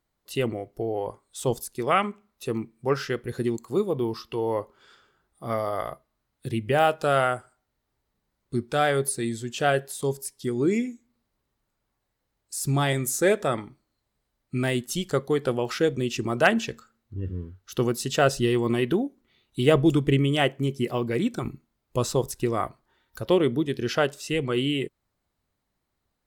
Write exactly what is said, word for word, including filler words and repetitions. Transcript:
тему по софт-скиллам, тем больше я приходил к выводу, что э, ребята пытаются изучать софт-скиллы с майндсетом найти какой-то волшебный чемоданчик, mm-hmm. что вот сейчас я его найду, и я буду применять некий алгоритм по софт-скиллам, который будет решать все мои